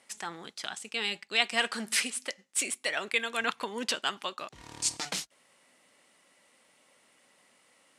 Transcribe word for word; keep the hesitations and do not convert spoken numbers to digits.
gusta mucho, así que me voy a quedar con Twisted Sister, aunque no conozco mucho tampoco.